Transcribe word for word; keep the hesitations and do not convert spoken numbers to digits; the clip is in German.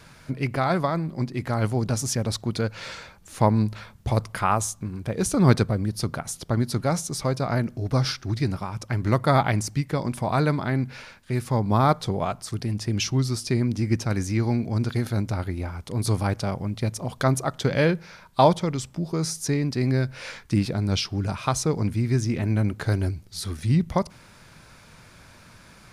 Egal wann und egal wo, das ist ja das Gute vom Podcasten. Wer ist denn heute bei mir zu Gast? Bei mir zu Gast ist heute ein Oberstudienrat, ein Blogger, ein Speaker und vor allem ein Reformator zu den Themen Schulsystem, Digitalisierung und Referendariat und so weiter. Und jetzt auch ganz aktuell Autor des Buches zehn Dinge, die ich an der Schule hasse und wie wir sie ändern können, sowie Podcast.